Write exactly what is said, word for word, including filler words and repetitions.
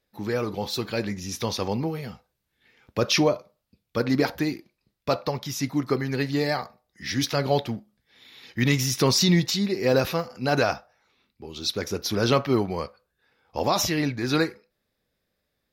Découvert le grand secret de l'existence avant de mourir. Pas de choix, pas de liberté, pas de temps qui s'écoule comme une rivière, juste un grand tout. Une existence inutile et à la fin, nada. Bon, j'espère que ça te soulage un peu au moins. Au revoir Cyril, désolé.